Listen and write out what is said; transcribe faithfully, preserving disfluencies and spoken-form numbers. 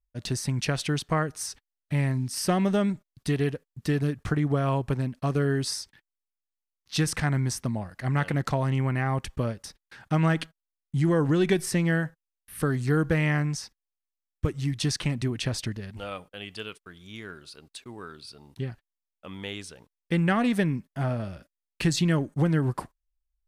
to sing Chester's parts, and some of them did it did it pretty well, but then others just kind of missed the mark. I'm not going to call anyone out, but I'm like, you are a really good singer for your bands, but you just can't do what Chester did. No, and he did it for years and tours and yeah, amazing. And not even uh, because you know when they're rec-